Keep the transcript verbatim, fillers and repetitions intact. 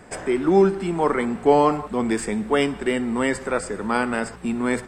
Hasta el último rincón donde se encuentren nuestras hermanas y nuestros